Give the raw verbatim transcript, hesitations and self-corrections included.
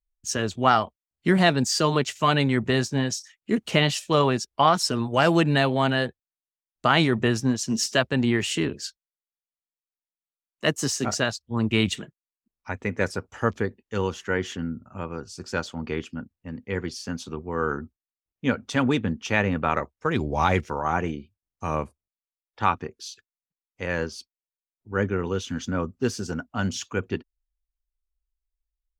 says, wow, you're having so much fun in your business. Your cash flow is awesome. Why wouldn't I want to buy your business and step into your shoes? That's a successful uh, engagement. I think that's a perfect illustration of a successful engagement in every sense of the word. You know, Tim, we've been chatting about a pretty wide variety of topics. As regular listeners know, this is an unscripted